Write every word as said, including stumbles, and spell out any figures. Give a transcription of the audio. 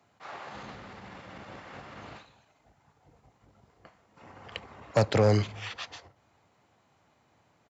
патрон